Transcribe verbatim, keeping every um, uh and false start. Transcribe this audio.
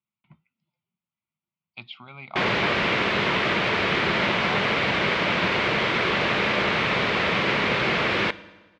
It's really awesome.